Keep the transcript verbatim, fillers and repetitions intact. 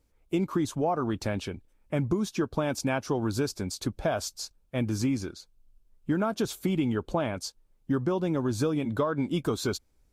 increase water retention, and boost your plant's natural resistance to pests and diseases. You're not just feeding your plants, you're building a resilient garden ecosystem.